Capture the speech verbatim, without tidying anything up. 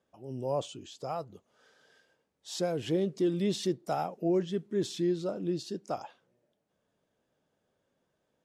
o nosso Estado, se a gente licitar, hoje precisa licitar.